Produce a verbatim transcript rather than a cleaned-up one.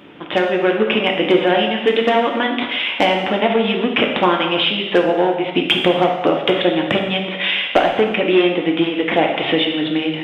So we were looking at the design of the development, and whenever you look at planning issues, there will always be people who have differing opinions, but I think at the end of the day the correct decision was made.